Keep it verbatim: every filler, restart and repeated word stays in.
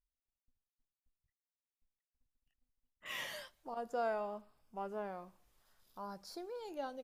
맞아요. 맞아요. 아, 취미 얘기하니까